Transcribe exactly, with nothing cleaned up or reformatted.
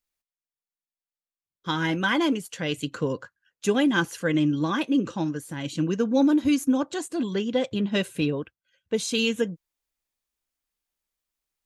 Hi, my name is Tracy Cook. Join us for an enlightening conversation with a woman who's not just a leader in her field, but she is a